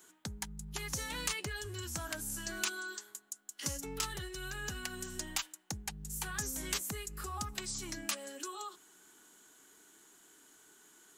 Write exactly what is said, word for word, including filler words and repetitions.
Gece gündüz arası hep bölünür. Sensizlik kor peşinde ruh.